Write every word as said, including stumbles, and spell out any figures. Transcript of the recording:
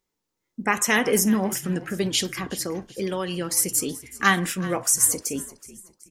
Batad is north from the provincial capital, Iloilo City, and from Roxas City.